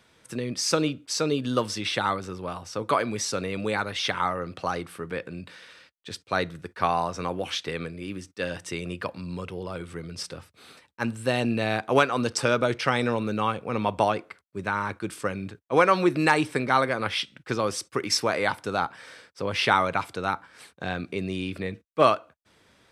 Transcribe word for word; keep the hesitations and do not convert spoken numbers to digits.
afternoon. Sonny, Sonny loves his showers as well. So I got him with Sonny and we had a shower and played for a bit and just played with the cars, and I washed him and he was dirty and he got mud all over him and stuff. And then uh, I went on the turbo trainer on the night, went on my bike with our good friend. I went on with Nathan Gallagher and I because sh- I was pretty sweaty after that. So I showered after that um, in the evening. But